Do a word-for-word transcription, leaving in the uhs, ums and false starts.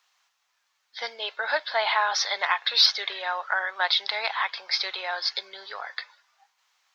The Neighborhood Playhouse and Actors Studio are legendary acting studios in New York.